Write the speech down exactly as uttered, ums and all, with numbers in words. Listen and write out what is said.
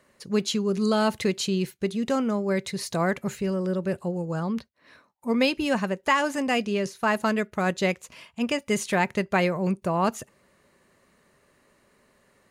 which you would love to achieve, but you don't know where to start or feel a little bit overwhelmed. Or maybe you have a thousand ideas, five hundred projects, and get distracted by your own thoughts.